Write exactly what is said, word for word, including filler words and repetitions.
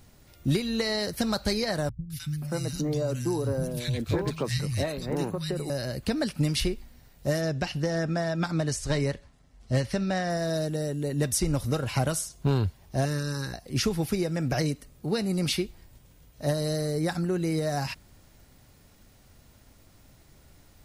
لل ثم طيارة فهمتني دور هليكوبتر اي هليكوبتر كملت نمشي بحث معمل الصغير ثم لابسين خضر حرس يشوفوا فيا من بعيد وين نمشي يعملوا لي